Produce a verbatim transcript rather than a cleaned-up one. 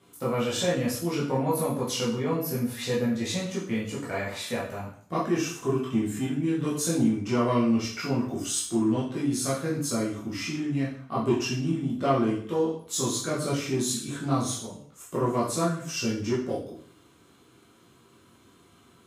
Stowarzyszenie służy pomocą potrzebującym w siedemdziesięciu pięciu krajach świata. Papież w krótkim filmie docenił działalność członków wspólnoty i zachęca ich usilnie, aby czynili dalej to, co zgadza się z ich nazwą. Wprowadzali wszędzie pokój.